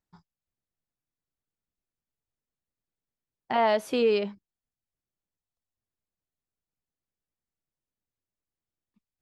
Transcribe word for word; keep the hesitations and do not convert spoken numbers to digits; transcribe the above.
Eh sì,